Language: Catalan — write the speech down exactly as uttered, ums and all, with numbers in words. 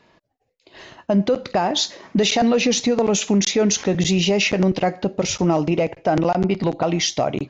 En tot cas, deixant la gestió de les funcions que exigeixen un tracte personal directe en l'àmbit local històric.